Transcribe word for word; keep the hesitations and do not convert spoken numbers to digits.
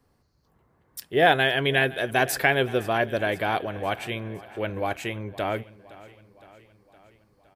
Yeah, and I, I mean, I, that's kind of the vibe that I got when watching when watching Dog